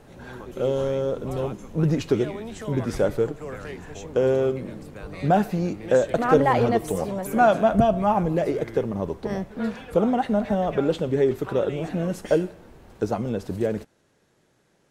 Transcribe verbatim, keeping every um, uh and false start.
آه انه بدي اشتغل، بدي اسافر، آه ما في آه اكثر من هذا الطموح، ما ما ما, ما عم نلاقي اكثر من هذا الطموح. فلما نحن نحن بلشنا بهي الفكره انه نحن نسال اذا عملنا استبيان